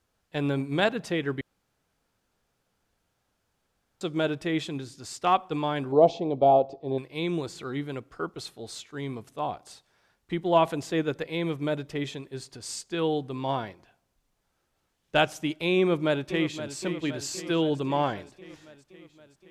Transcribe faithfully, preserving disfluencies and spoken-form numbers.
And the meditator of meditation is to stop the mind rushing about in an aimless or even a purposeful stream of thoughts. People often say that the aim of meditation is to still the mind. That's the aim of meditation, simply to still the mind.